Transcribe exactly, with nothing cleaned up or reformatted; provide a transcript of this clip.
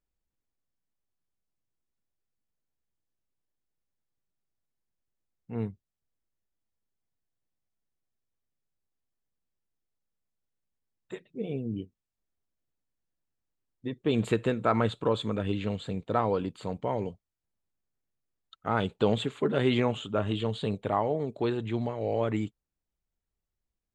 Hum. Depende. Depende. Você tenta estar mais próxima da região central ali de São Paulo? Ah, então se for da região da região central, uma coisa de uma hora e